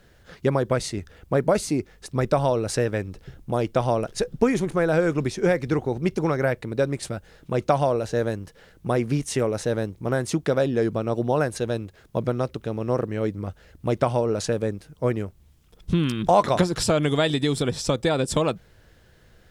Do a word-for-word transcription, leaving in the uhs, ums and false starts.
ja ma ei passi. Ma ei passi, sest ma ei taha olla see vend. Ma ei taha olla... See põhjus, miks ma ei lähe ööklubis ühegi tüdrukuga mitte kunagi rääkima, tead miks või? Ma ei taha olla see vend. Ma ei viitsi olla see vend. Ma näen siuke välja juba, nagu ma olen see vend. Ma pean natuke oma normi hoidma. Ma ei taha olla see vend, on ju? Hmm. Aga... Kas, kas sa nagu väldid jõusulle, siis sa tead, et sa oled